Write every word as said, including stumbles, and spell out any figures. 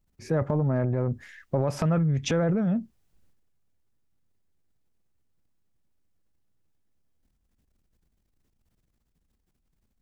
Neyse yapalım, ayarlayalım. Baba sana bir bütçe verdi mi?